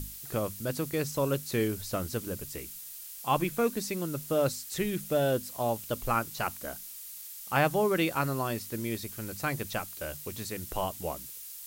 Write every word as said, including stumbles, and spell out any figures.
of Metal Gear Solid two Sons of Liberty. I'll be focusing on the first two thirds of the plant chapter. I have already analysed the music from the tanker chapter, which is in part one.